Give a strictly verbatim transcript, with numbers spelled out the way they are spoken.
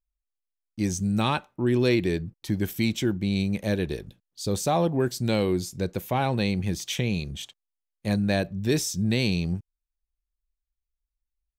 is not related to the feature being edited. So SOLIDWORKS knows that the file name has changed and that this name